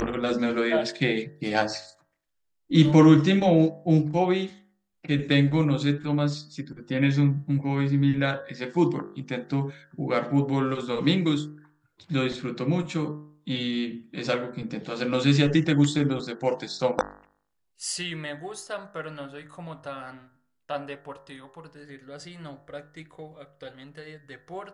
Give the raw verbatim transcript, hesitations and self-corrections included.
por las melodías que, que haces. Y por último, un, un hobby que tengo, no sé, Tomás, si tú tienes un, un hobby similar, es el fútbol. Intento jugar fútbol los domingos, lo disfruto mucho y es algo que intento hacer. No sé si a ti te gustan los deportes, Tom. Sí, me gustan, pero no soy como tan, tan deportivo, por decirlo así. No practico actualmente de- deporte.